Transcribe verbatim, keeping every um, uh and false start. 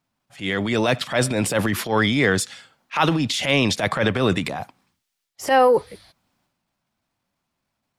here. We elect presidents every four years. How do we change that credibility gap? So